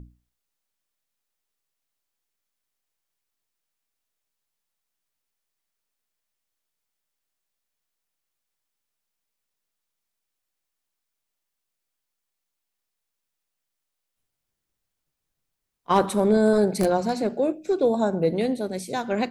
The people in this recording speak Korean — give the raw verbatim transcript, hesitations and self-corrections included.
아, 저는 제가 사실 골프도 한 몇 년 전에 시작을